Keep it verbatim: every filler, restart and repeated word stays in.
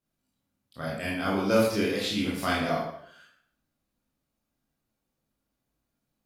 Right. And I would love to actually even find out